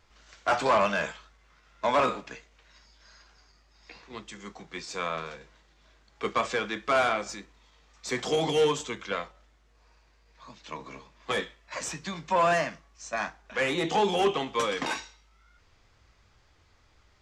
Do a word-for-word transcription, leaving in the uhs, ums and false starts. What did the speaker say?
À toi, l'honneur. On va le couper. Comment tu veux couper ça? On peut pas faire des parts. C'est trop gros, ce truc-là. Comme trop gros? Oui. C'est un poème, ça. Ben, il est trop gros, ton poème.